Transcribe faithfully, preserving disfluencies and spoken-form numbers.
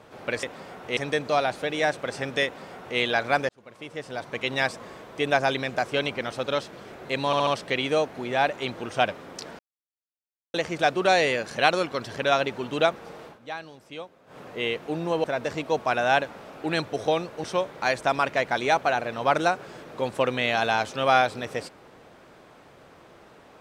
Presente en todas las ferias, presente en las grandes superficies, en las pequeñas tiendas de alimentación y que nosotros hemos querido cuidar e impulsar. En la legislatura, eh, Gerardo, el consejero de Agricultura, ya anunció eh, un nuevo estratégico para dar un empujón uso a esta marca de calidad, para renovarla conforme a las nuevas necesidades.